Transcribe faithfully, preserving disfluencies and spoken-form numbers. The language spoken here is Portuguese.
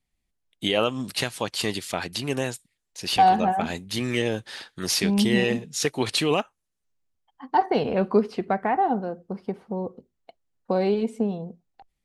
E ela tinha fotinha de fardinha, né? Você tinha que usar Aham. fardinha, não sei o quê. Uhum. Você curtiu lá? Assim, eu curti pra caramba, porque foi, foi assim.